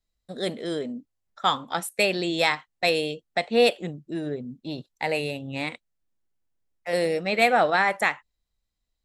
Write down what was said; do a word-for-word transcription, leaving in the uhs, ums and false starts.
อื่นๆของออสเตรเลียไปประเทศอื่นๆอีกอะไรอย่างเงี้ยเออไม่ได้แบบว่าจาก